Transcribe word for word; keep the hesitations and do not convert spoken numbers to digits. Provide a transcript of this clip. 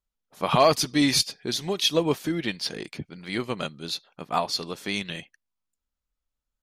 The hartebeest has much lower food intake than the other members of Alcelaphini.